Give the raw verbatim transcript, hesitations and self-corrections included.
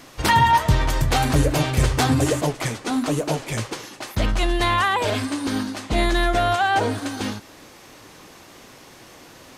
Are you okay? Are you okay? Are you okay? Second night in a row.